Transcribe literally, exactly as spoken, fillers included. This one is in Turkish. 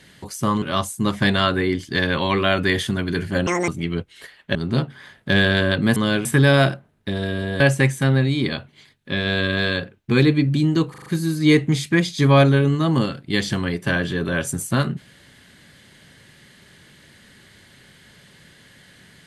doksan aslında fena değil. Ee, oralarda yaşanabilir fena gibi. Yani da. Ee, mesela mesela e, seksenler iyi ya. Ee, böyle bir bin dokuz yüz yetmiş beş civarlarında mı yaşamayı tercih edersin sen?